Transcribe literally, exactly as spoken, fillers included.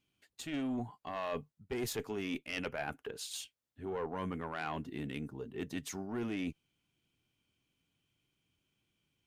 to uh, basically Anabaptists who are roaming around in England. It, it's really